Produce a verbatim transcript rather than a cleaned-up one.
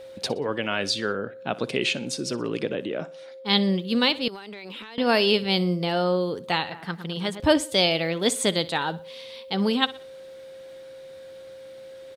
to organize your applications is a really good idea. And you might be wondering, how do I even know that a company has posted or listed a job? And we have